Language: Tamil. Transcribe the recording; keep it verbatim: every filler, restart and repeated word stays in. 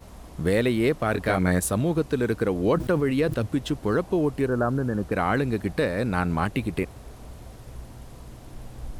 வேலையே பார்க்காம சமூகத்துல இருக்கிற ஓட்ட வழியா தப்பிச்சு பொழப்ப ஓட்டிறலாம்னு நினைக்கிற ஆளுங்க கிட்ட நான் மாட்டிக்கிட்டேன்.